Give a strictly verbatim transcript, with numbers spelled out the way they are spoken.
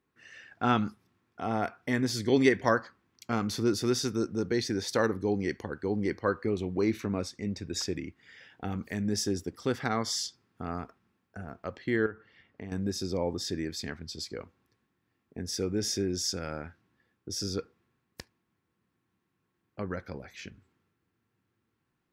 Um, uh, and this is Golden Gate Park. Um, so, th so this is the, the basically the start of Golden Gate Park. Golden Gate Park goes away from us into the city. Um, and this is the Cliff House uh, uh, up here, and this is all the city of San Francisco. And so this is uh, this is a, a recollection.